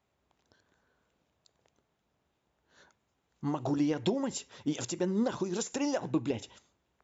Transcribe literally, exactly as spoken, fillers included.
могу ли я думать я в тебя нахуй расстрелял бы блядь